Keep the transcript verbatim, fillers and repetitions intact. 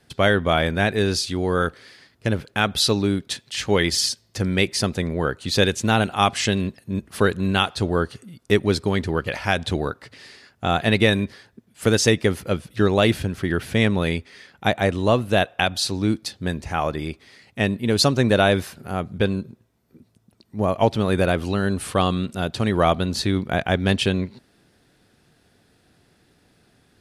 inspired by, and that is your kind of absolute choice to make something work. You said it's not an option for it not to work. It was going to work. It had to work. Uh, and again, for the sake of, of your life and for your family, I, I love that absolute mentality. And, you know, something that I've uh, been, well, ultimately that I've learned from uh, Tony Robbins, who I, I mentioned